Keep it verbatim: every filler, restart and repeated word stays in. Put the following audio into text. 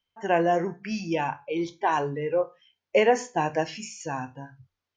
Tra la Rupia e il Tallero era stata fissata.